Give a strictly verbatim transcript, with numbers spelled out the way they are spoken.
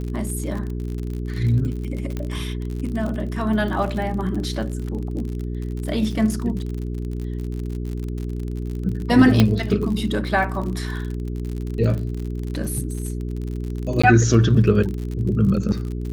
heißt es ja. Mhm. Genau, da kann man dann Outlier machen anstatt Sudoku. Ist eigentlich ganz gut. Wenn man eben mit dem Computer klarkommt. Ja. Das ist. Aber ja, das sollte mittlerweile ein Problem sein.